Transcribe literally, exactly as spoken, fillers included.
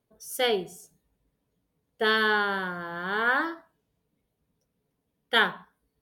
Seis. Ta, ta.